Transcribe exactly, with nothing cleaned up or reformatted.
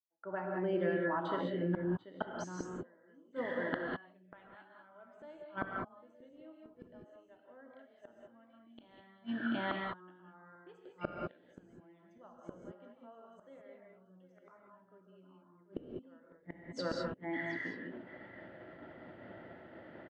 go back later and watch it and watch it and not silver. You can find that on our website, on our this video, complete L C dot org every Sunday morning, and, and on our Facebook page every Sunday morning as well. So like and follow us there, and you'll just automatically be on your feed or your parents' feed.